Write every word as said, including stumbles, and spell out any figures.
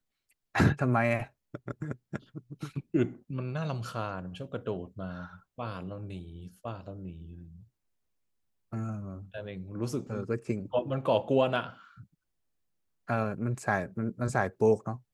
ทำไมอ่ะอึดมันน่ารำคาญมันชอบกระโดดมาฟาดแล้วหนีฟาดแล้วหนีเออแต่เองรู้สึกเออก็จริงมันก่อกวนอ่ะเออมันสายมันมันสายโปกเนาะ